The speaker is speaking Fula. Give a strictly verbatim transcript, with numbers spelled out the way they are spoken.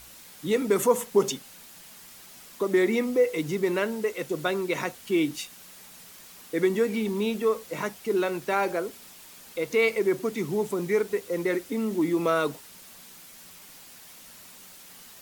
yimɓe fof poti ko ɓe rimɓe e jibinande e to bange hakkeji eɓe jogii miijo e hakkillantagal e te eɓe poti huufondirde e nder ɓingu yumaagu